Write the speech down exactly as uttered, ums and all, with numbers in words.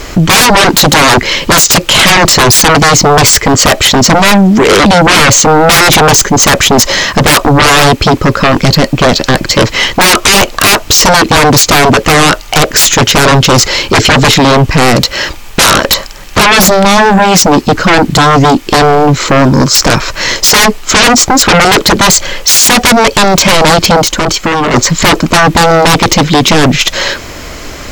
what I want to do is to counter some of these misconceptions, and there really were some major misconceptions about why people can't get get active. Now, I absolutely understand that there are extra challenges if you're visually impaired, but there is no reason that you can't do the informal stuff. So, for instance, when we looked at this, seven in ten eighteen to twenty-four year olds have felt that they were being negatively judged.